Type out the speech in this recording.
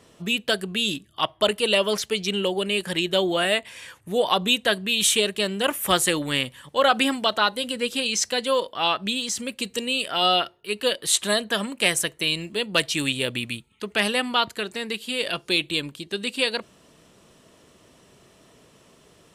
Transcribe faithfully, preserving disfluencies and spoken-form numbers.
अभी तक भी अपर के लेवल्स पे जिन लोगों ने खरीदा हुआ है वो अभी तक भी इस शेयर के अंदर फंसे हुए हैं। और अभी हम बताते हैं कि देखिए इसका जो अभी इसमें कितनी एक स्ट्रेंथ हम कह सकते हैं इनमें बची हुई है अभी भी। तो पहले हम बात करते हैं देखिए पेटीएम की। तो देखिए अगर